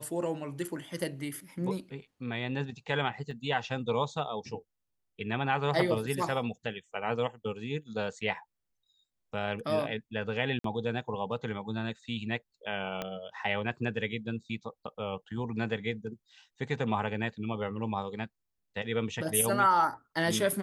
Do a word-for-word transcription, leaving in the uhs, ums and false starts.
فورة ومالديف والحتت دي، ب- فاهمني؟ ما هي الناس بتتكلم عن الحته دي عشان دراسه او شغل، انما انا عايز اروح ايوه البرازيل لسبب صح. مختلف. انا عايز اروح البرازيل سياحه. اه. فالادغال اللي موجوده هناك والغابات اللي موجوده هناك، في هناك آه، حيوانات نادره جدا، في ط- ط- آه، طيور نادره جدا. فكره المهرجانات ان هم بيعملوا مهرجانات تقريبا بشكل بس يومي. انا انا مم. شايف